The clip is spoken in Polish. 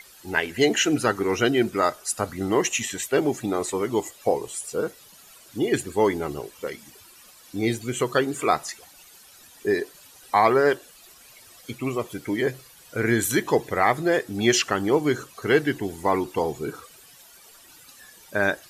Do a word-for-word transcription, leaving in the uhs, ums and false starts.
Największym zagrożeniem dla stabilności systemu finansowego w Polsce nie jest wojna na Ukrainie, nie jest wysoka inflacja, ale, i tu zacytuję, ryzyko prawne mieszkaniowych kredytów walutowych